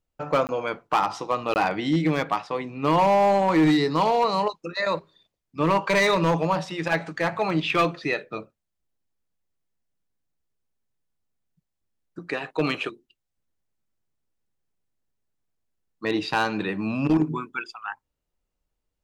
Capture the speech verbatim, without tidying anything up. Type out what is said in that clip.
Cuando me pasó, cuando la vi, que me pasó, y no, yo dije, no, no lo creo, no lo creo, no, ¿cómo así? O sea, tú quedas como en shock, ¿cierto? Tú quedas como en shock. Melisandre, muy buen personaje.